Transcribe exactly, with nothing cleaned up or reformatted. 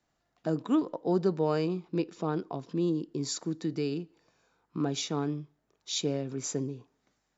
a group of older boys made fun of me in school today my son shared recently